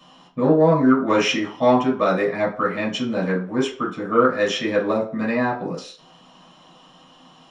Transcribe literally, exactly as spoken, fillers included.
No longer was she haunted by the apprehension that had whispered to her as she had left Minneapolis.